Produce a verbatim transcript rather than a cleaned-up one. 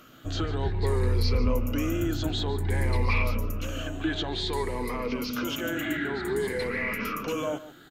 To the birds and the bees, I'm so damn hot. Bitch, I'm so damn hot. This kush gave me a red. Uh, pull off.